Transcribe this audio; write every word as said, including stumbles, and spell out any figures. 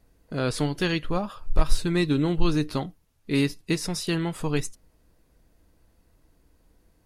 Euh, son territoire, parsemé de nombreux étangs, est essentiellement forestier.